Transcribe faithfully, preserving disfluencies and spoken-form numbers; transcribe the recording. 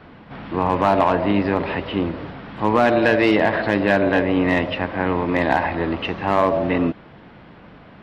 وهو العزيز الحكيم. هو الذي أخرج الذين كفروا من أهل الكتاب من